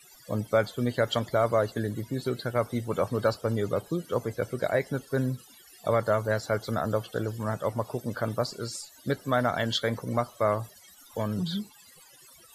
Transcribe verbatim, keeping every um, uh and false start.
Und weil es für mich halt schon klar war, ich will in die Physiotherapie, wurde auch nur das bei mir überprüft, ob ich dafür geeignet bin. Aber da wäre es halt so eine Anlaufstelle, wo man halt auch mal gucken kann, was ist mit meiner Einschränkung machbar. Und mhm.